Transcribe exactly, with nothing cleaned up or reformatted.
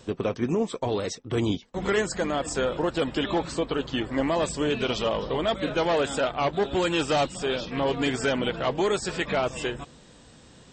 Депутат від НУНС Олесь Доній. Українська нація протягом кількох сот років не мала своєї держави. Вона піддавалася або полонізації на одних землях, або русифікації.